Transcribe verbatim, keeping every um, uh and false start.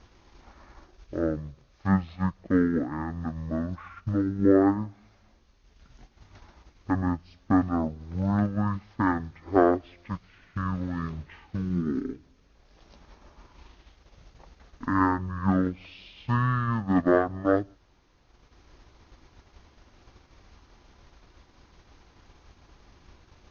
um, physical and emotional life. And it's been a really fantastic healing tool. And you'll see that I'm not